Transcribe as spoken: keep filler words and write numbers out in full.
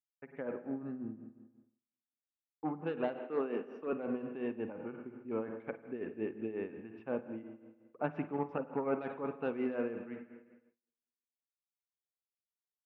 sacar un, un relato de solamente de la perspectiva de, Cha- de, de, de, de Charlie, así como sacó la corta vida de Rick.